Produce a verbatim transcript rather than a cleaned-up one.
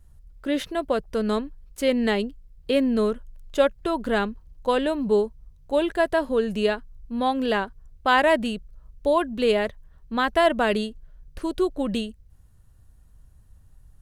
Krishnapatnam, Chennai, Ennore, Chittagong, Colombo, Kolkata Haldia, Mongla, Paradip, port Blair, Matarbari, Thoothukudi.